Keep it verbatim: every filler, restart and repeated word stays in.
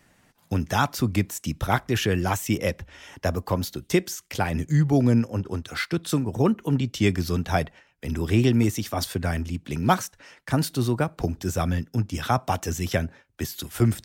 Und dazu gibt's die praktische Lassie-App. Da bekommst du Tipps, kleine Übungen und Unterstützung rund um die Tiergesundheit. Wenn du regelmäßig was für deinen Liebling machst, kannst du sogar Punkte sammeln und die Rabatte sichern. Bis zu fünfzig